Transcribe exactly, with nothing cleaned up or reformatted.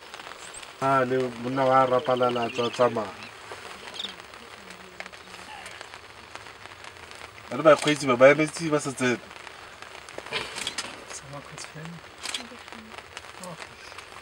Ah, ni munawara pala la tsotsama. Ano ba crazy ba ba metsi ba sa tsena? Sama ko tsena.